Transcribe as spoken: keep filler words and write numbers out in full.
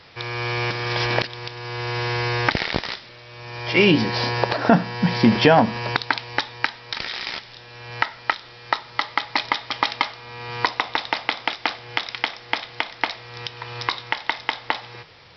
Jesus. Makes you jump.